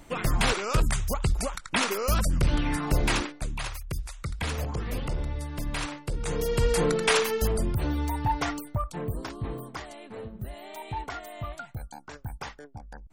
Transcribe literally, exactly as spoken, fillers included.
Rock with us, rock, rock with us. Ooh, baby, baby.